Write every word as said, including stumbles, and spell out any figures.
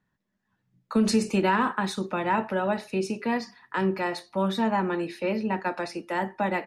Consistirà a superar proves físiques en què es posa de manifest la capacitat per a